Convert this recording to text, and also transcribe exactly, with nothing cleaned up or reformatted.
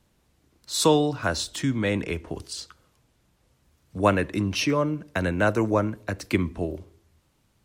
Seoul has two main airports, one at Incheon and another one at Gimpo.